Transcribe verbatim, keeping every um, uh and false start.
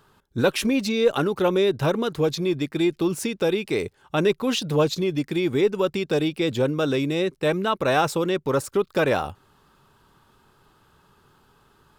લક્ષ્મીજીએ અનુક્રમે ધર્મધ્વજની દીકરી તુલસી તરીકે અને કુશધ્વજની દીકરી વેદવતી તરીકે જન્મ લઈને તેમના પ્રયાસોને પુરસ્કૃત કર્યા.